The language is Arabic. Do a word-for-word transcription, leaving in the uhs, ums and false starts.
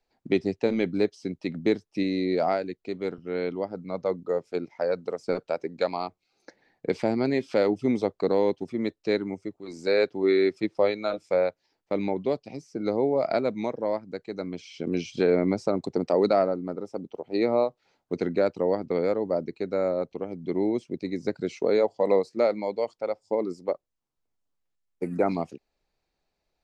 بتهتم بلبس، انت كبرتي، عقلك كبر، الواحد نضج في الحياة الدراسية بتاعت الجامعة. فاهماني؟ ف... وفي مذكرات وفي ميد ترم وفي كويزات وفي فاينل. ف... فالموضوع تحس اللي هو قلب مرة واحدة كده. مش مش مثلا كنت متعودة على المدرسة بتروحيها وترجعي تروحي تغيري وبعد كده تروحي الدروس وتيجي تذاكري شوية وخلاص. لا، الموضوع اختلف خالص بقى في الجامعة.